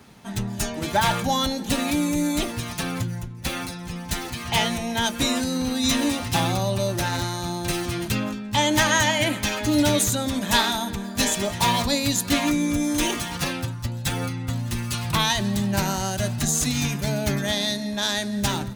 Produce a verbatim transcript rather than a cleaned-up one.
with that one plea, and I feel you all around, and I know somehow this will always be. I'm not a deceiver, and I'm not